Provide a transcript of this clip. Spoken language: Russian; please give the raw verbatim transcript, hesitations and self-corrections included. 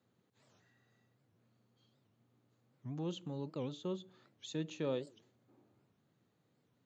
boss молокосос все чай